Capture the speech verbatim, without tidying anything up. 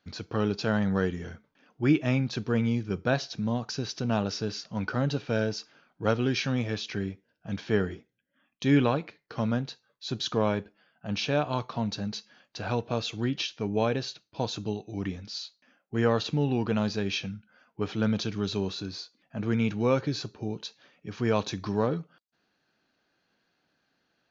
To Proletarian Radio. We aim to bring you the best Marxist analysis on current affairs, revolutionary history, and theory. Do like, comment, subscribe, and share our content to help us reach the widest possible audience. We are a small organization with limited resources, and we need workers' support if we are to grow